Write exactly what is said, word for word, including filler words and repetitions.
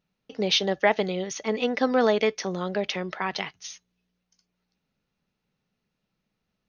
recognition of revenues and income related to longer-term projects.